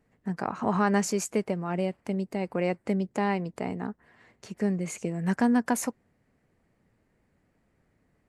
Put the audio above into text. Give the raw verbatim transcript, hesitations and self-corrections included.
なんかお話ししててもあれやってみたい、これやってみたいみたいな聞くんですけど、なかなかそ、